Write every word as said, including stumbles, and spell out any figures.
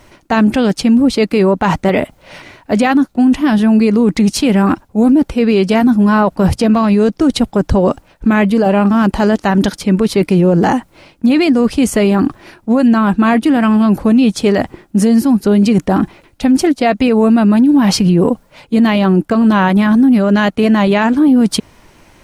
咱们这个青浦些给我把的人家那工厂中给录这个气人我们特别家那我个肩膀有多吃过头马就了让他了咱们这个青浦些给我了因为路去这样我那马就了让人可你去了人送做这个当成起家比我们没有话是有，因那样更那娘那有那爹那呀浪有去。